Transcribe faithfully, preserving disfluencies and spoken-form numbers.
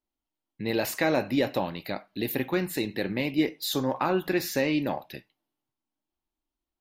Nella scala diatonica le frequenze intermedie sono altre sei note.